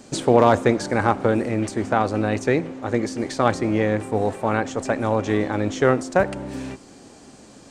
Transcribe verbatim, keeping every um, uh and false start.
For what I think is going to happen in two thousand eighteen. I think it's an exciting year for financial technology and insurance tech.